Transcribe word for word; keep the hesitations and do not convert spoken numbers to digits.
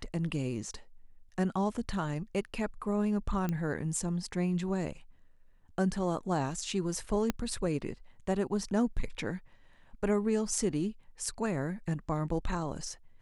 looked and gazed, and all the time it kept growing upon her in some strange way, until at last she was fully persuaded that it was no picture, but a real city, square, and marble palace,